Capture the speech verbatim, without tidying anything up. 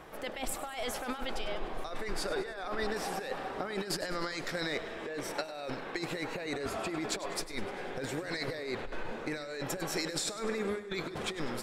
the best fighters from other gyms? I think so, yeah. I mean, this is it. I mean, there's an M M A clinic, there's um, B K K, there's G B Top Team, there's Renegade, you know, Intensity. There's so many really good gyms